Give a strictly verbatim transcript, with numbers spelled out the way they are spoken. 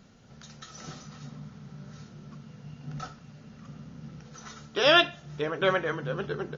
Damn it! Damn it, damn it, damn it, damn it, damn it.